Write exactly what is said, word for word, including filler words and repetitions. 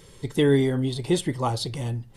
theory or music history class again,